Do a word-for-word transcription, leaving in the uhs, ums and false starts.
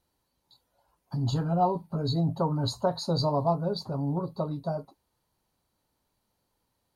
En general presenta unes taxes elevades de mortalitat.